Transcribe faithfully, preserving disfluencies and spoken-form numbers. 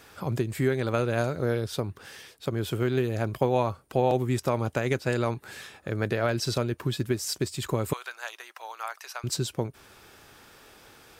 om det er en fyring eller hvad det er, øh, som, som jo selvfølgelig han prøver, prøver at overbevise om, at der ikke er tale om. Øh, men det er jo altid sådan lidt pudsigt, hvis, hvis de skulle have fået den her idé på nøjagtigt samme tidspunkt.